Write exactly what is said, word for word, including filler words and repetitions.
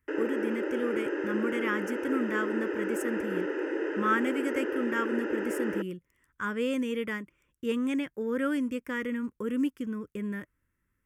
ഒരു ദിനത്തിലൂടെ നമ്മുടെ രാജ്യത്തിനുണ്ടാവുന്ന പ്രതിസന്ധിയിൽ, മാനവികതയ്ക്കുണ്ടാവുന്ന പ്രതിസന്ധിയിൽ അവയെ നേരിടാൻ എങ്ങനെ ഓരോ ഇന്ത്യക്കാരനും ഒരുമിക്കുന്നു എന്ന്